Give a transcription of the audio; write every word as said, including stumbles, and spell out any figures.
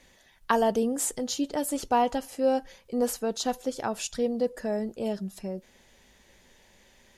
Allerdings entschied er sich bald dafür, in das wirtschaftlich aufstrebende Köln-Ehrenfeld.